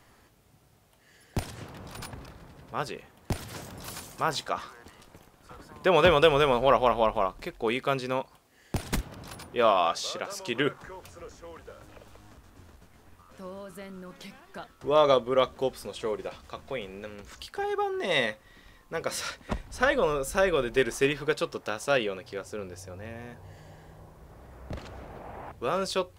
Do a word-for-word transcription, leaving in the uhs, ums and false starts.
マジマジか。でもでもでもでもほらほらほらほら、結構いい感じの。よーし、ラスキル。当然の結果。我がブラックオプスの勝利だ。かっこいい。吹き替え版ね、なんかさ、最後の最後で出るセリフがちょっとダサいような気がするんですよね。ワンショッ